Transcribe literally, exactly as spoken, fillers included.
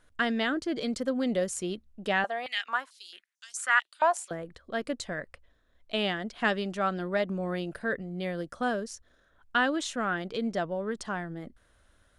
I mounted into the window seat, gathering at my feet. I sat cross-legged like a Turk, and, having drawn the red moreen curtain nearly close, I was shrined in double retirement.